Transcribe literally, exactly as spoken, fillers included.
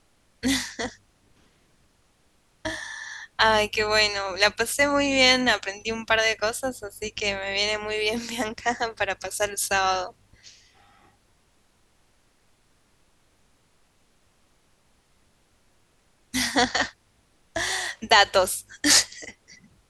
Ay, qué bueno. La pasé muy bien, aprendí un par de cosas, así que me viene muy bien, Bianca, para pasar el sábado. Datos.